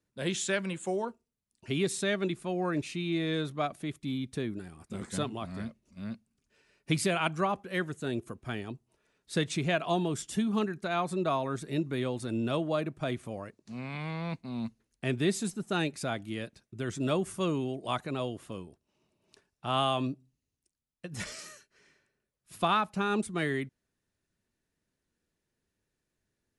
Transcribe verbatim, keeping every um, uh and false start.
Now, he's seventy-four? He is seventy-four, and she is about fifty-two now, I think, okay. something like All that. Right. Right. He said, I dropped everything for Pam. Said she had almost two hundred thousand dollars in bills and no way to pay for it. Mm-hmm. And this is the thanks I get. There's no fool like an old fool. Um, five times married.